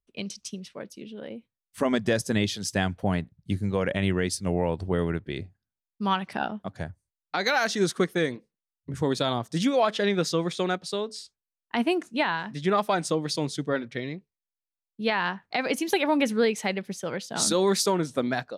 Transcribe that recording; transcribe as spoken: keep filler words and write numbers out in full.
into team sports usually. From a destination standpoint, you can go to any race in the world. Where would it be? Monaco. Okay. I got to ask you this quick thing before we sign off. Did you watch any of the Silverstone episodes? I think, yeah. Did you not find Silverstone super entertaining? Yeah. It seems like everyone gets really excited for Silverstone. Silverstone is the mecca.